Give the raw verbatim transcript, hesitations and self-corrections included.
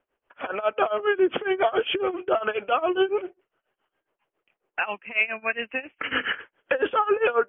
And I don't really think I should have done it, darling. Okay, and what is this? It's a little